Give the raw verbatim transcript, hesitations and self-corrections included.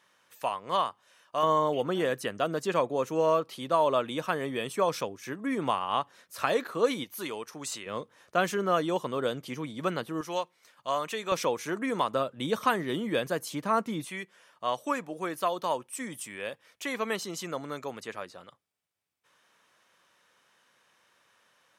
仿啊，呃，我们也简单的介绍过，说提到了离汉人员需要手持绿码才可以自由出行。但是呢，也有很多人提出疑问呢，就是说，呃，这个手持绿码的离汉人员在其他地区，呃，会不会遭到拒绝？这方面信息能不能给我们介绍一下呢？